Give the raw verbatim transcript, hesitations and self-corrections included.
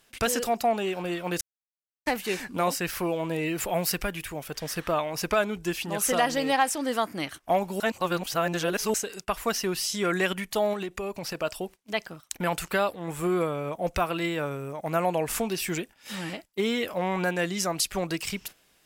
Passé euh... trente ans, on est, on est, on est très vieux. Non, bon. C'est faux. On est, on sait pas du tout en fait. On sait pas. On sait pas à nous de définir bon, c'est ça. C'est la mais... génération des vingtenaires. En gros, ça déjà c'est, parfois c'est aussi euh, l'ère du temps, l'époque, on sait pas trop. D'accord. Mais en tout cas, on veut euh, en parler euh, en allant dans le fond des sujets ouais. et on analyse un petit peu, on décrypte